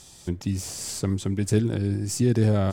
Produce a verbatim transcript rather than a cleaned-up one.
de, som, som det til, øh, siger det her